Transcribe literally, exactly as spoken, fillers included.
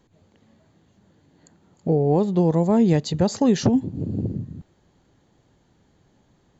о здорово я тебя слышу